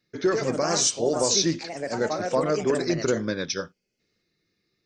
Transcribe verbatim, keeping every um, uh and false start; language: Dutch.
De directeur van de basisschool was ziek en werd vervangen door de interim manager.